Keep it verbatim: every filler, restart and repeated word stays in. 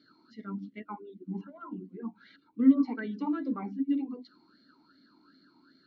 것이란 부담감이 있는 상황이고요. 물론 제가 이전에도 말씀드린 것처럼